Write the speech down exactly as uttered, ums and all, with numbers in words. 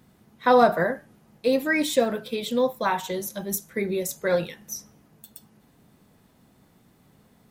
However, Avery showed occasional flashes of his previous brilliance.